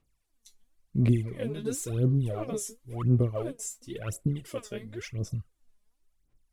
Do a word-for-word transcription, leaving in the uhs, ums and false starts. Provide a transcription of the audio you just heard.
Gegen Ende desselben Jahres wurden bereits die ersten Mietverträge geschlossen.